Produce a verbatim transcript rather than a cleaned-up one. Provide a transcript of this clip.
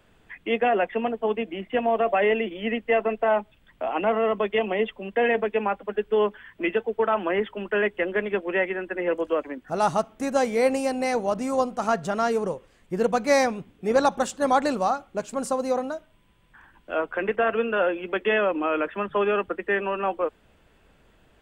ಈಗ Lakshmana Savadi D C M ಅವರ ಬಾಯಲ್ಲಿ ಈ ರೀತಿಯಾದಂತಹ ಅನರ್ಹರ ಬಗ್ಗೆ ಮಹೇಶ್ ಕುಮಟಳ್ಳಿ ಬಗ್ಗೆ ಮಾತುಪಟ್ಟಿದ್ದು ನಿಜಕ್ಕೂ ಕೂಡ ಮಹೇಶ್ ಕುಮಟಳ್ಳಿ ಕೆಂಗನಿಗೆ ಗುರಿಯಾಗಿದೆ ಅಂತಾನೆ ಹೇಳ್ಬೋದು ಅರವಿಂದ್. ಅಲ್ಲ, ಹತ್ತಿದ ಏಣಿಯನ್ನೇ ಒದೆಯುವಂತಹ ಜನ ಇವರು. ಇದ್ರ ಬಗ್ಗೆ ನೀವೆಲ್ಲ ಪ್ರಶ್ನೆ ಮಾಡ್ಲಿಲ್ವಾ ಲಕ್ಷ್ಮಣ ಸವದಿ ಅವರನ್ನ? ಖಂಡಿತ ಅರವಿಂದ್, ಈ ಬಗ್ಗೆ ಲಕ್ಷ್ಮಣ ಸವದಿ ಅವರ ಪ್ರತಿಕ್ರಿಯೆ ನೋಡಿ ನಾವು